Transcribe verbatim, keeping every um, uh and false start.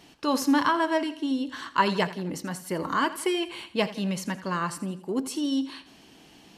To jsme ale veliký a jakými jsme siláci, jakými jsme klásný kucí.